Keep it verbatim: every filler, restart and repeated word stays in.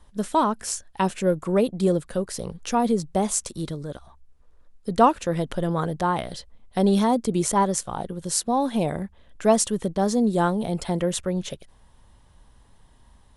The fox, after a great deal of coaxing, tried his best to eat a little. The doctor had put him on a diet, and he had to be satisfied with a small hare dressed with a dozen young and tender spring chickens.